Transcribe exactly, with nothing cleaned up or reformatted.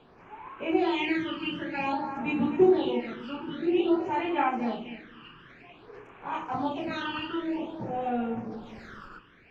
ਇਹ ਐਂ ਨਾ ਸੋਚੀ ਸਰਕਾਰ ਵੀ ਬੁੱਧੂ ਕਰੇ ਬੁੱਧੂ ਵੀ ਲੋਕ ਸਾਰੇ ਜਾਣਦੇ ਹੋ। ਅਮੁਕ ਨਾਮ ਨੂੰ